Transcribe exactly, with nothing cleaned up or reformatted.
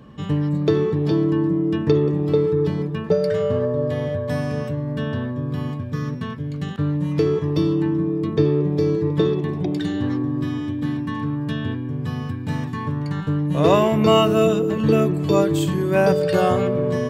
Oh mother, look what you have done.